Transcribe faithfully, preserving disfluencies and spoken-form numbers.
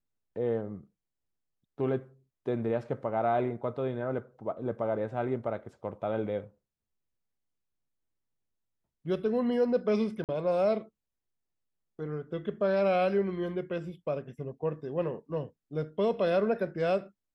em, tú le tendrías que pagar a alguien. ¿Cuánto dinero le, pa- le pagarías a alguien para que se cortara el dedo? Yo tengo un millón de pesos que me van a dar, pero le tengo que pagar a alguien un millón de pesos para que se lo corte. Bueno, no, le puedo pagar una cantidad